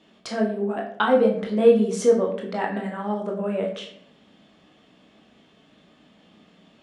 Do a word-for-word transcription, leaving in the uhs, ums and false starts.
Tell you what, I been plaguey civil to dat man all the voyage."